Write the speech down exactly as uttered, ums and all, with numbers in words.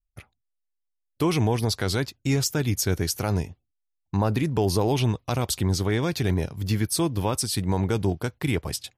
То же можно сказать и о столице этой страны. Мадрид был заложен арабскими завоевателями в девятьсот двадцать седьмом году как крепость,